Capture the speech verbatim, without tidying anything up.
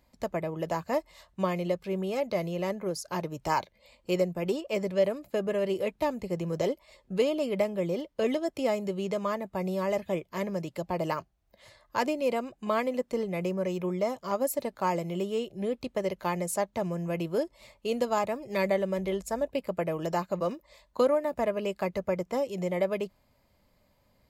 நடத்தப்பட உள்ளதாக மாநில பிரீமியர் டேனியல் ஆண்ட்ரூஸ் அறிவித்தார். இதன்படி எதிர்வரும் பிப்ரவரி எட்டாம் தேதி முதல் வேலையிடங்களில் எழுபத்தி ஐந்து வீதமான பணியாளர்கள் அனுமதிக்கப்படலாம். அதே நேரம் மாநிலத்தில் நடைமுறையில் உள்ள அவசர கால நிலையை நீட்டிப்பதற்கான சட்ட முன்வடிவு இந்த வாரம் நாடாளுமன்றில் சமர்ப்பிக்கப்பட உள்ளதாகவும் கொரோனா பரவலை கட்டுப்படுத்த இந்த நடவடிக்கை